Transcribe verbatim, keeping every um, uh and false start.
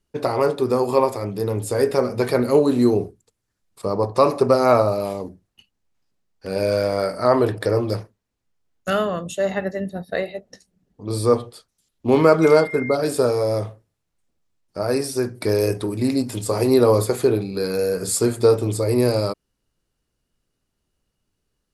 انت عملته ده وغلط عندنا من ساعتها بقى، ده كان اول يوم. فبطلت بقى آه، اعمل الكلام ده. اه، مش اي حاجة تنفع في اي حتة. بالظبط. المهم قبل ما اقفل بقى، عايز عايزك آه، تقولي لي، تنصحيني لو اسافر ال- الصيف ده، تنصحيني